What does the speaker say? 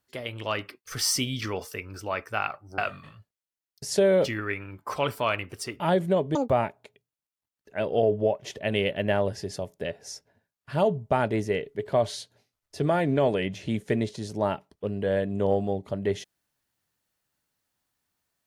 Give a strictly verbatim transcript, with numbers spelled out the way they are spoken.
getting like procedural things like that um, so during qualifying in particular. I've not been back or watched any analysis of this. How bad is it? Because to my knowledge, he finished his lap under normal conditions.